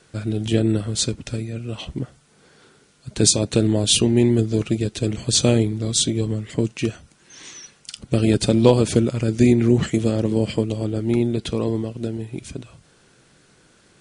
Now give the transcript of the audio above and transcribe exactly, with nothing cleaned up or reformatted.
أهل الجنة وسبتي الرحمة وتسعة المعصومين من ذرية الحسين لا سيما الحجة بغية الله في الأرضين روحي وأرواح العالمين لتراب مقدمه فدا.